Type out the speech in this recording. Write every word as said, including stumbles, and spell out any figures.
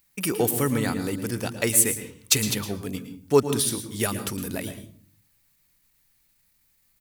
ꯑꯩꯒꯤ ꯑꯣꯐꯔ ꯃꯌꯥꯝ ꯂꯩꯕꯗꯨꯗ ꯑꯩꯁꯦ ꯆꯦꯟꯖꯍꯧꯕꯅꯤ ꯄꯣꯠꯇꯨꯁꯨ ꯌꯥꯝ ꯊꯨꯅ ꯂꯥꯛꯏ